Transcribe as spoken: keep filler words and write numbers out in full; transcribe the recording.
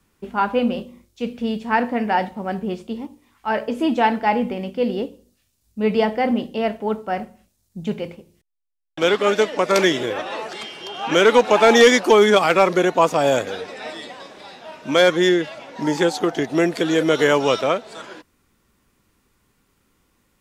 लिफाफे में चिट्ठी झारखंड राजभवन भेज दी है और इसी जानकारी देने के लिए मीडियाकर्मी एयरपोर्ट पर जुटे थे। मेरे को अभी तक पता नहीं है, मेरे को पता नहीं है कि कोई आर्डर मेरे पास आया है। मैं अभी मिसेस को ट्रीटमेंट के लिए मैं गया हुआ था।